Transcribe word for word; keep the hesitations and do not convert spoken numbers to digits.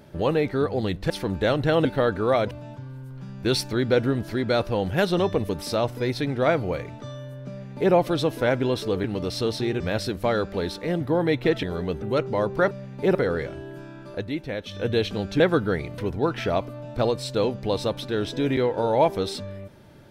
One acre, only ten from downtown two-car garage. This three-bedroom, three-bath home has an open with south-facing driveway. It offers a fabulous living with associated massive fireplace and gourmet kitchen room with wet bar prep in area. A detached additional two evergreens with workshop, pellet stove plus upstairs studio or office.